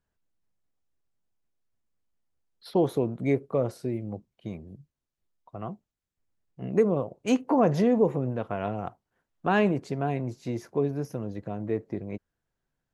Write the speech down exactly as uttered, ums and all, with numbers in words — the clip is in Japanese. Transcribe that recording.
そうそう、月火水木金かな。うん、でも、いっこがじゅうごふんだから、毎日毎日少しずつの時間でっていうのが